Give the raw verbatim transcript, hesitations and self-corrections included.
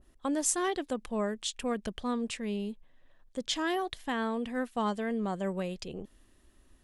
On the side of the porch toward the plum tree, the child found her father and mother waiting.